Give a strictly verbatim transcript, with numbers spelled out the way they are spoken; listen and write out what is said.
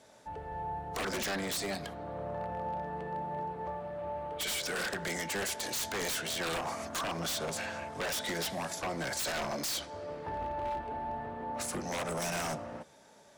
Part of the journey is the end. Just for the record, being adrift in space with zero promise of rescue is more fun than it sounds. Food and water ran out.